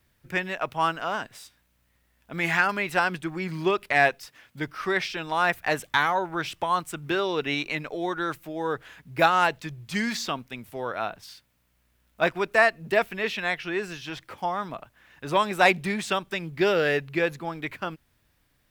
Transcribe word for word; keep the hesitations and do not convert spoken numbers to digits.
dependent upon us. I mean, how many times do we look at the Christian life as our responsibility in order for God to do something for us? Like what that definition actually is, is just karma. As long as I do something good, good's going to come.